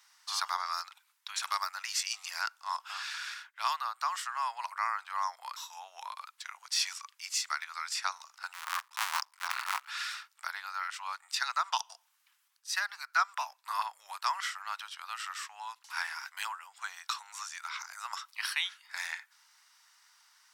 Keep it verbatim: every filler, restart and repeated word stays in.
小八百万的，对，小八百万的利息一年啊。然后呢，当时呢，我老丈人就让我和我就是我妻子一起把这个字签了，他女儿和我俩人把这个字说你签个担保。签这个担保呢，我当时呢就觉得是说，哎呀，没有人会坑自己的孩子嘛。嘿，哎。